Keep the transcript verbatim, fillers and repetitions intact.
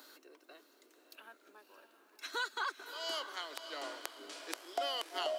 doing today? I had microwave. Love House, y'all. It's Love House.